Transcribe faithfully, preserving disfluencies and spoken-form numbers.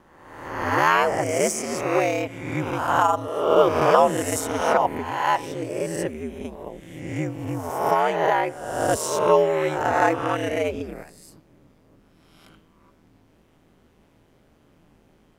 This is where you become known to this shop. Actually interview people. You, you find out a story about one of their heroes.